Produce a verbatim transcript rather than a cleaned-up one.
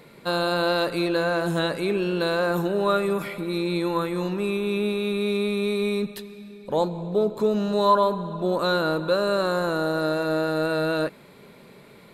لا إله إلا هو يحيي ويميت ربكم ورب آبائكم